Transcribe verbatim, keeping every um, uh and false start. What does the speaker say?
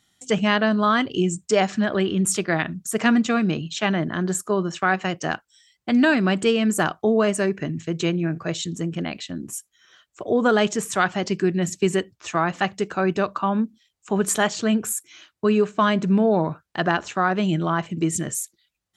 to hang out online is definitely Instagram. So come and join me, Shannon underscore the Thrive Factor. And no, my D Ms are always open for genuine questions and connections. For all the latest Thrive Factor goodness, visit thrivefactorco.com forward slash links, where you'll find more about thriving in life and business.